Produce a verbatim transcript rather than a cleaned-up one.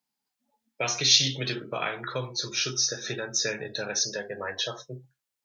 Was geschieht mit dem Übereinkommen zum Schutz der finanziellen Interessen der Gemeinschaften?